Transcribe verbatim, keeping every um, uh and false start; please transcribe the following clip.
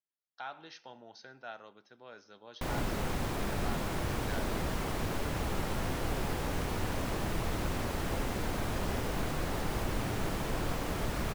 قبلش با محسن در رابطه با ازدواج حرف